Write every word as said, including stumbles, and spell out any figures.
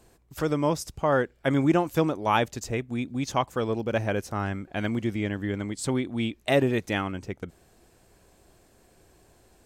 for the most part, I mean, we don't film it live to tape. We we talk for a little bit ahead of time, and then we do the interview, and then we so we, we edit it down and take the